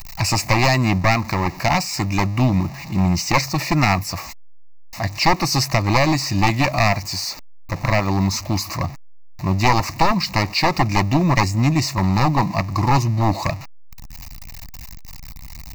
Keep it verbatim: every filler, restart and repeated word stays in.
о состоянии банковой кассы для Думы и Министерства финансов. Отчеты составлялись леге артис, по правилам искусства. Но дело в том, что отчеты для Думы разнились во многом от Гросбуха.